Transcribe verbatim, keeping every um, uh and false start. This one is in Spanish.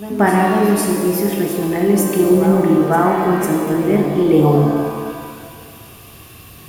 Parada en los servicios regionales que unen Bilbao con Santander y León.